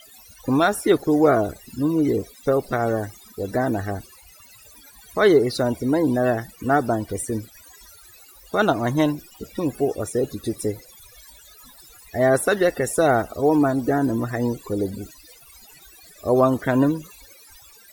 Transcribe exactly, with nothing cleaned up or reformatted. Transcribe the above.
Kumasi ekuro a no mu yɛ fɛw para yɛ Ghana ha. Hɔ yɛ esuantema nyinara na abankɛse. Hɔ na ɔhen etumfo ɔsɛe tutute. Ayasabea kɛse a ɔwɔ man Ghana mu han Kolebu. Ɔwɔ nkranum